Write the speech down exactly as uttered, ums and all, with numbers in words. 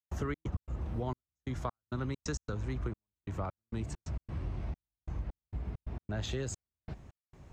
three point one two five millimeters, so three point one two five millimeters. And there she is.